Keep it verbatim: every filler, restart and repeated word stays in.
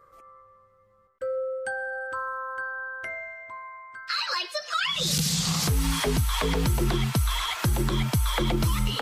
I like to party!